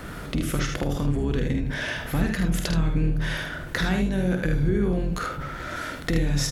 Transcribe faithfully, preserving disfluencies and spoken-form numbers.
die versprochen wurde in Wahlkampftagen, keine Erhöhung der